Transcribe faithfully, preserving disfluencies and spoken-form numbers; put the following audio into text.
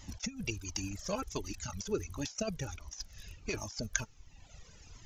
two D V D thoughtfully comes with English subtitles. It also comes